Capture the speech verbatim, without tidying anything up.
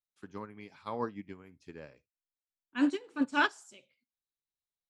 for joining me. How are you doing today? I'm doing fantastic.